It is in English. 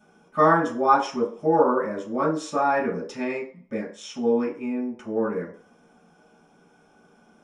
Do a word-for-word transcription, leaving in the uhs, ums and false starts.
Carnes watched with horror as one side of the tank bent slowly in toward him.